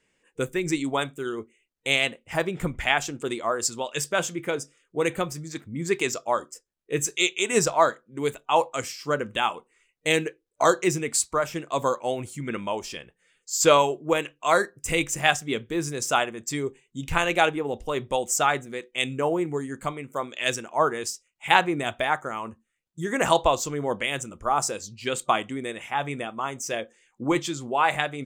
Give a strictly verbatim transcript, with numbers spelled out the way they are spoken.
the things that you went through and having compassion for the artist as well, especially because when it comes to music, music is art. It's it, it is art without a shred of doubt. And art is an expression of our own human emotion. So when art takes, has to be a business side of it too, you kind of got to be able to play both sides of it, and knowing where you're coming from as an artist, having that background, you're going to help out so many more bands in the process just by doing that and having that mindset, which is why having